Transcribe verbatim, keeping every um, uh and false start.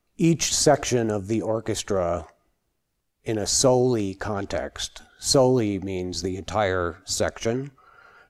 each section of the orchestra in a soli context. Soli means the entire section.